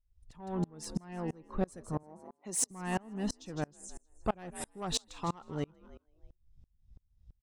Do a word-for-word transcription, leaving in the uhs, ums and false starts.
tone was mildly quizzical, his smile mischievous, but I flushed hotly.